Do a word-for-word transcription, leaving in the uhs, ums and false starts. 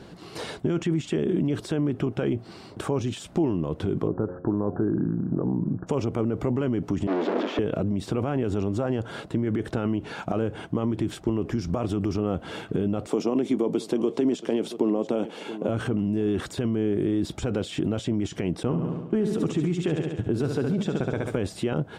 No i oczywiście nie chcemy tutaj tworzyć wspólnot, bo te wspólnoty no, tworzą pewne problemy później w zakresie administrowania, zarządzania tymi obiektami, ale mamy tych wspólnot już bardzo dużo na, natworzonych i wobec tego te mieszkania w wspólnotach chcemy sprzedać naszym mieszkańcom. To jest oczywiście zasadnicza taka kwestia,